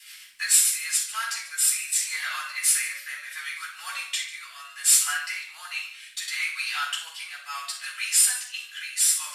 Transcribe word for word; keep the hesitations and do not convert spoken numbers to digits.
This is Planting the Seeds here on S A F M. A very good morning to you on this Monday morning. Today we are talking about the recent increase of